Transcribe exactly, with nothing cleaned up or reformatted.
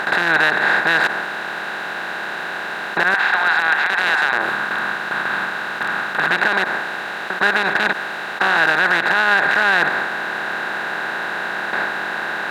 Becoming living people out of every tribe.